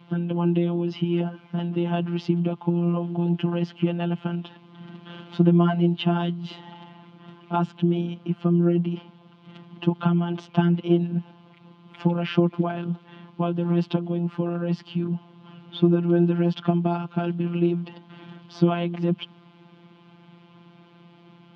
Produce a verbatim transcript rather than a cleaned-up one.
And one day I was here, and they had received a call of going to rescue an elephant. So the man in charge asked me if I'm ready to come and stand in for a short while while the rest are going for a rescue, so that when the rest come back, I'll be relieved. So I accept